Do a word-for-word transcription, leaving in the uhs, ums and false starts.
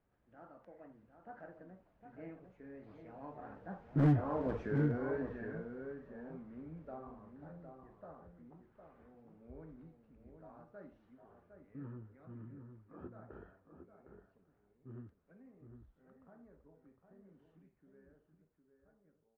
다다 뽑아니 다다 가르치네 대고 쉐 샤와 바다 샤와 쉐 민당 간당 따 비따 모니 티다 사이 시와 사이 야 아니 아니야 도피 아니 시리추베 시리추베 아니야